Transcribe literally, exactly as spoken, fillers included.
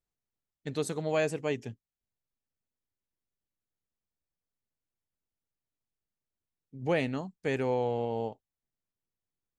Entonces, ¿cómo vaya a ser país? Bueno, pero